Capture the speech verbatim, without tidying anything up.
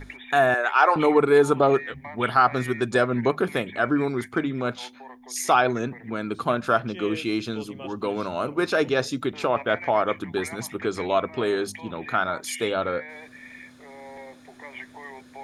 And I don't know what it is about what happens with the Devin Booker thing. Everyone was pretty much silent when the contract negotiations were going on, which I guess you could chalk that part up to business because a lot of players, you know, kind of stay out of